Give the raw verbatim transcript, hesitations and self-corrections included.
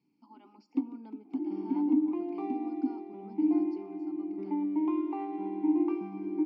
އަހުރަ މުސްލިމުންނަށް މިފަދަ ހައިވެ މޫނު ގެއްލުމަކާ ހުރުމަތިލާ ޖެހުނު ސަބަބުތައް